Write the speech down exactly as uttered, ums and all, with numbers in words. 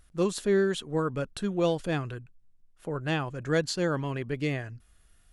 Those fears were but too well founded, for now the dread ceremony began.